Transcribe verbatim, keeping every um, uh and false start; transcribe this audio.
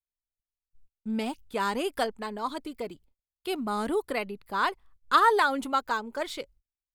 મેં ક્યારેય કલ્પના નહોતી કરી કે મારું ક્રેડિટ કાર્ડ આ લાઉન્જમાં કામ કરશે.